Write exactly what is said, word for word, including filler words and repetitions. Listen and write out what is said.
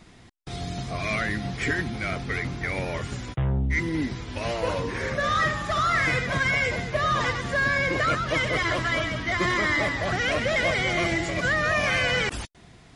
I'm kidnapping your f***ing father. No, I'm sorry, please! No, I'm sorry! Don't kidnap my dad! Please! Please!